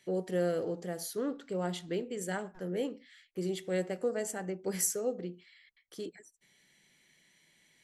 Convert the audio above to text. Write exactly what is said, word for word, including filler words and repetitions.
outra, outro assunto que eu acho bem bizarro também, que a gente pode até conversar depois sobre, que